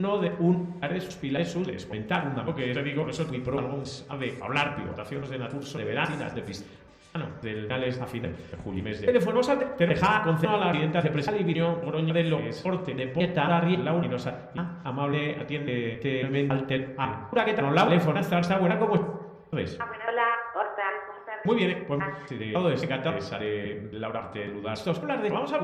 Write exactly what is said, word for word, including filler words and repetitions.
uno de un ares pilares un descuentar una porque te digo que eso mi pro alguns ha de hablar pivotaciones de naturso de veratinas de pis ah no del canales a final de julio mes de Formosa te deja conceder a la clienta de presa y vino groño de lo sorte de poeta la la uninosa amable atiende te alter a pura que no la teléfono está buena como ves. Muy bien, pues de todo ese catálogo de Laura Arte Ludar. Vamos a